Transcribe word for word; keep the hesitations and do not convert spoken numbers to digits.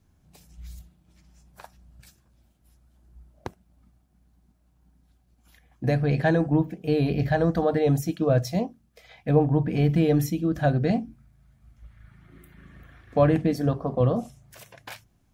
দেখো এখানেও গ্রুপ এ, এখানেও তোমাদের এমসিকিউ আছে এবং গ্রুপ এ তে এমসিকিউ থাকবে। পরের পেজ লক্ষ্য করো।